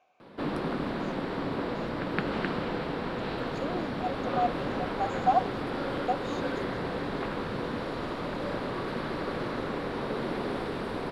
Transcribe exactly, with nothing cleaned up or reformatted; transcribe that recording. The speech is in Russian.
Автомобильный Passat эф шесть.